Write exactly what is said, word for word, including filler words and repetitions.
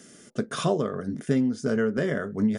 the color and things that are there when you